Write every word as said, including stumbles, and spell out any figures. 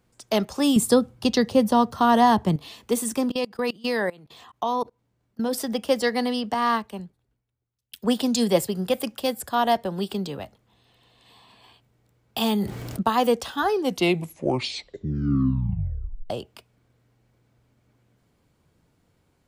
And please still get your kids all caught up. And this is going to be a great year. And all most of the kids are going to be back. And we can do this. We can get the kids caught up and we can do it. And by the time the day before school, like,